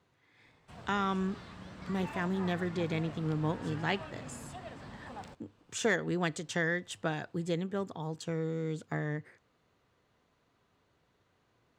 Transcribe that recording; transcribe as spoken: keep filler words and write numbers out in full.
Um, my family never did anything remotely like this. Sure, we went to church, but we didn't build altars or